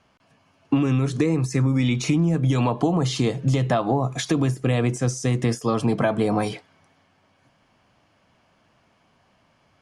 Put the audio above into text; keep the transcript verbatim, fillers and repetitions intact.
Мы нуждаемся в увеличении объема помощи для того, чтобы справиться с этой сложной проблемой.